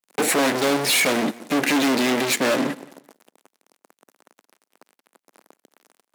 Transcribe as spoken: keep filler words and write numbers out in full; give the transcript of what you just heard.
for Lewisham, including the Englishman.